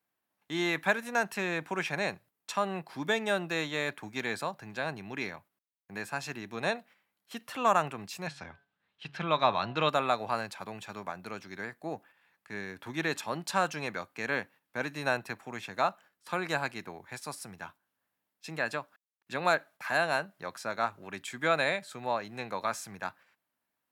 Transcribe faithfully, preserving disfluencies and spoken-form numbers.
이 페르디난트 포르쉐는 천구백 년대에 독일에서 등장한 인물이에요. 근데 사실 이분은 히틀러랑 좀 친했어요. 히틀러가 만들어 달라고 하는 자동차도 만들어 주기도 했고 그 독일의 전차 중에 몇 개를 페르디난트 포르쉐가 설계하기도 했었습니다. 신기하죠? 정말 다양한 역사가 우리 주변에 숨어 있는 것 같습니다.